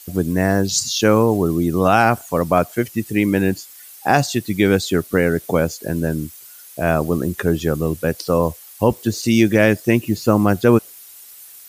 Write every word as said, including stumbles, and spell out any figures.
with Naz show where we laugh for about fifty-three minutes, ask you to give us your prayer request, and then uh, we'll encourage you a little bit. So hope to see you guys. Thank you so much. That was